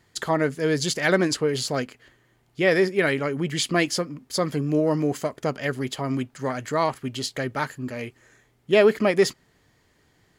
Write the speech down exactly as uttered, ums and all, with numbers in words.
kind of, there was just elements where it was just like, yeah, this, you know, like we just make some something more and more fucked up every time we write a draft. We just go back and go, yeah, we can make this.